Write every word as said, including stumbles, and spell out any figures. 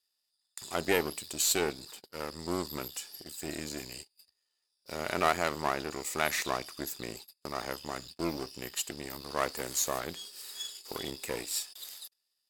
I'd be able to discern uh, movement if there is any. Uh, and I have my little flashlight with me, and I have my bullwhip next to me on the right hand side for in case.